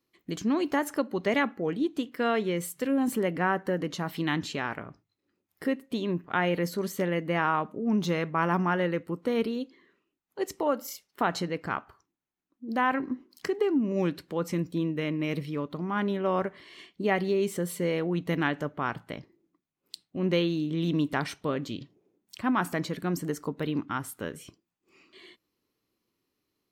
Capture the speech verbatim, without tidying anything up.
Deci nu uitați că puterea politică e strâns legată de cea financiară. Cât timp ai resursele de a unge balamalele puterii, îți poți face de cap. Dar cât de mult poți întinde nervii otomanilor, iar ei să se uite în altă parte? Unde-i limita șpăgii? Cam asta încercăm să descoperim astăzi.